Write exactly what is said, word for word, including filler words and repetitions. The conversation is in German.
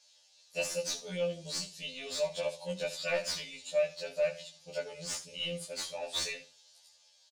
Das dazugehörige Musikvideo sorgte aufgrund der Freizügigkeit der weiblichen Protagonisten ebenfalls für Aufsehen.